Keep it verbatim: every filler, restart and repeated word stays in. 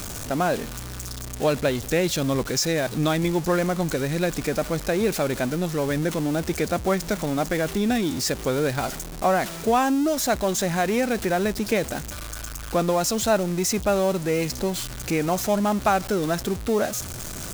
la madre, o al PlayStation o lo que sea. No hay ningún problema con que dejes la etiqueta puesta ahí. El fabricante nos lo vende con una etiqueta puesta, con una pegatina, y se puede dejar. Ahora, ¿cuándo se aconsejaría retirar la etiqueta? Cuando vas a usar un disipador de estos que no forman parte de una estructura